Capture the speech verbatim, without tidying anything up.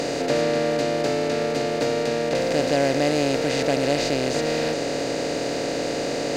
that there are many British Bangladeshis